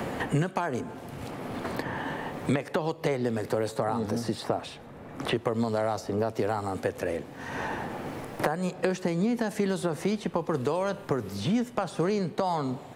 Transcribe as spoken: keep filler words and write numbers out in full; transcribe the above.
Në parim, me këto hotele, me këto restorante, si që thash, që i përmënda rastin nga Tirana në Petrel, tani është e njëjta filozofi që po përdoret për gjithë pasurinë tonë